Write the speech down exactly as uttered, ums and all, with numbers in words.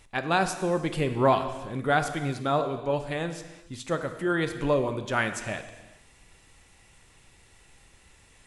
At last Thor became wroth, and grasping his mallet with both hands, he struck a furious blow on the giant's head.